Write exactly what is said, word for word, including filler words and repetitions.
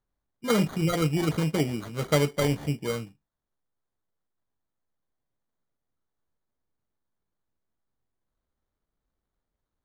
Não, precisava de duração para uso. Bastava de para uns cinco anos.